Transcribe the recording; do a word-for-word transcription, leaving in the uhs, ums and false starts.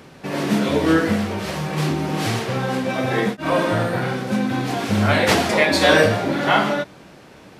Over. Okay. Over. Alright, tension. Huh?